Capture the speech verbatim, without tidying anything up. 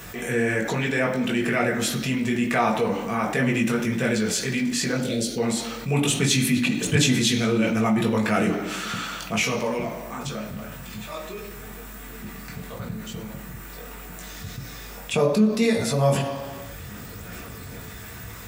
eh, con l'idea appunto di creare questo team dedicato a temi di threat intelligence e di incident response molto specifici, specifici nel, nell'ambito bancario. Lascio la parola a Angela. Ciao a tutti. Ciao a tutti, sono